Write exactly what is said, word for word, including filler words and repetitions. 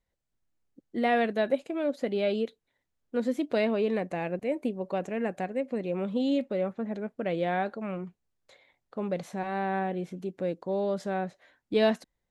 La verdad es que me gustaría ir, no sé si puedes hoy en la tarde, tipo cuatro de la tarde, podríamos ir, podríamos pasarnos por allá como conversar y ese tipo de cosas. Llegas